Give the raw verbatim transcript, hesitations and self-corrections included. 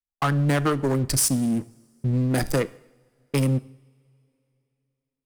are never going to see method in